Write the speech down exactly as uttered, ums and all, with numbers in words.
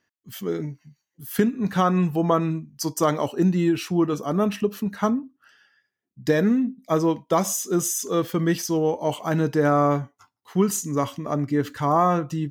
f- finden kann, wo man sozusagen auch in die Schuhe des anderen schlüpfen kann. Denn, also das ist äh, für mich so auch eine der coolsten Sachen an G F K, die